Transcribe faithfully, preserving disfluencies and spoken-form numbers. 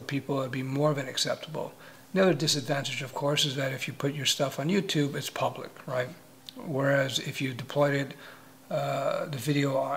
people, it would be more than acceptable. The other disadvantage, of course, is that if you put your stuff on YouTube, it's public, right? Whereas if you deployed it, uh, the video